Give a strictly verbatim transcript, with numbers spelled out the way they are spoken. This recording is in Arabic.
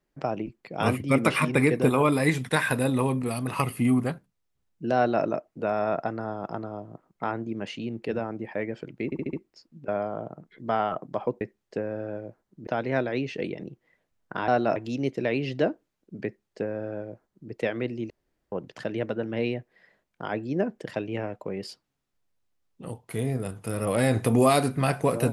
عيب عليك، انا عندي فكرتك حتى ماشين جبت اللي كده. هو العيش بتاعها ده اللي هو بيبقى عامل حرف يو ده. لا لا لا، ده انا انا عندي ماشين كده، عندي حاجة في البيت ده، ب- بحط آه، بتاع عليها العيش يعني، على عجينة العيش ده، بت آه، بتعمل لي، بتخليها بدل ما هي عجينة تخليها كويسة. اوكي، ده انت روقان. طب وقعدت معاك وقت